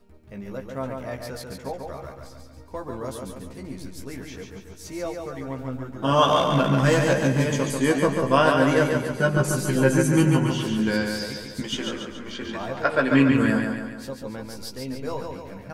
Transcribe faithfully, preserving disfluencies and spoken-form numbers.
In the electronic access control products, Corbin Russwin continues its leadership with the C L thirty-one hundred. اه ما هي هي شخصيتها بطبعها غريبة في الكتاب، بس اللذيذ منه مش ال مش ال مش اللي اتقفل منه يعني.